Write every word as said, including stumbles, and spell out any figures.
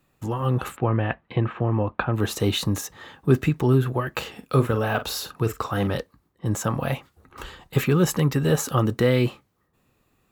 long format informal conversations with people whose work overlaps with climate in some way. If you're listening to this on the day